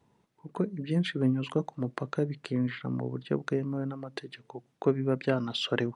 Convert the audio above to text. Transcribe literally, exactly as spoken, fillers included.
kuko ibyinshi binyuzwa ku mupaka bikinjira mu buryo bwemewe n'amategeko kuko biba byanasorewe